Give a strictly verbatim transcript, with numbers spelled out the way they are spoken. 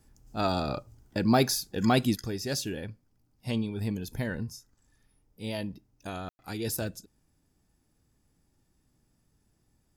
uh, at Mike's at Mikey's place yesterday, hanging with him and his parents, and uh, I guess that's